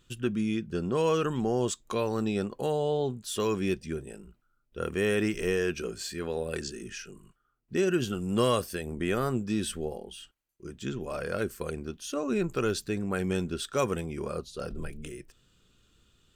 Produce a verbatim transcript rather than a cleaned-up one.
to be the northernmost colony in all Soviet Union, the very edge of civilization. There is nothing beyond these walls, which is why I find it so interesting my men discovering you outside my gate.